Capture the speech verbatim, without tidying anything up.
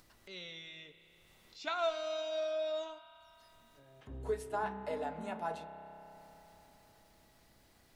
E ciao! Questa è la mia pagina.